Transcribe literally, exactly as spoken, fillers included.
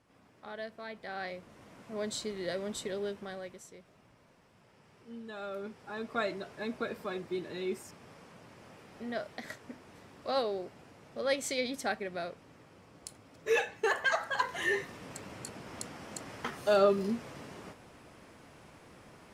Ada, if I die, I want you to, I want you to live my legacy. No, I'm quite, I'm quite fine being ace. No. Whoa. What legacy are you talking about? um...